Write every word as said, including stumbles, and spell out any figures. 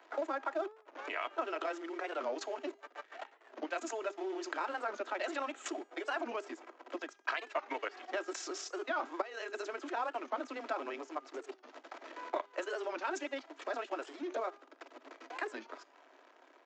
Aufmalpacke. Ja, nach dreißig Minuten kann ich da rausholen. Und das ist so, das, wo ich so gerade dann sage, da esse ich ja noch nichts zu. Da gibt es einfach nur Röstis. Sonst nichts. Einfach nur Röstis. Ja, es ist, es ist, ja, weil es ist, wenn wir zu viel Arbeit noch eine Pfanne zu nehmen und da noch irgendwas zu machen zusätzlich. Oh. Es ist also momentan ist wirklich, ich weiß noch nicht, woran das liegt, aber kann's nicht.